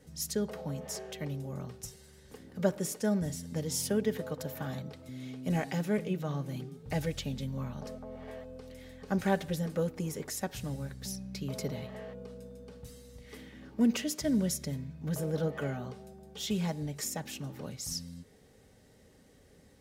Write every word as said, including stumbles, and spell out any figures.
still points turning worlds, about the stillness that is so difficult to find in our ever-evolving, ever-changing world. I'm proud to present both these exceptional works to you today. When Tristan Whiston was a little girl, she had an exceptional voice.